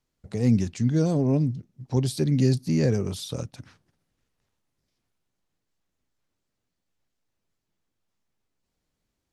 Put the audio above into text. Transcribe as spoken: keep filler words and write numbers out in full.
En geç. Çünkü oranın polislerin gezdiği yer orası zaten.